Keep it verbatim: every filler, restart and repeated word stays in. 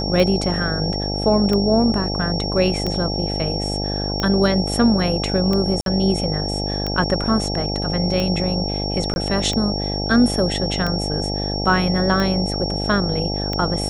ready to hand, formed a warm background to Grace's lovely face, and went some way to remove his uneasiness at the prospect of endangering his professional and social chances by an alliance with the family of a